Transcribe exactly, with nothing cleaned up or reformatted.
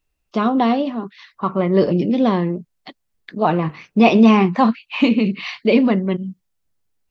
cháu đấy, hoặc, hoặc là lựa những cái lời gọi là nhẹ nhàng thôi để mình mình